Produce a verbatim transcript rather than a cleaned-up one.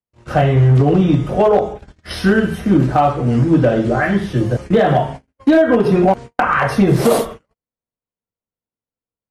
很容易脱落，失去它拱玉的原始的面貌。第二种情况，大沁色。